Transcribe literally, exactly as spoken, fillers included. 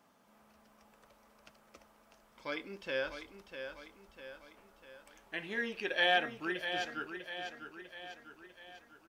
Clayton test. Clayton test. Clayton test. And here you could add a brief description.